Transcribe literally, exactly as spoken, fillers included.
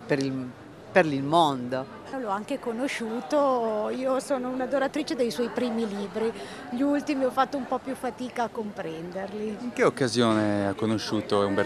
per il, per il mondo. L'ho anche conosciuto, io sono un'adoratrice dei suoi primi libri, gli ultimi ho fatto un po' più fatica a comprenderli. In che occasione ha conosciuto Umberto